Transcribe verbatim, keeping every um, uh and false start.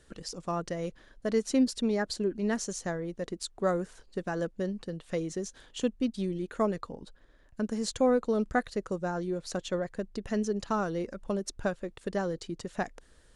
of our day that it seems to me absolutely necessary that its growth, development, and phases should be duly chronicled, and the historical and practical value of such a record depends entirely upon its perfect fidelity to fact.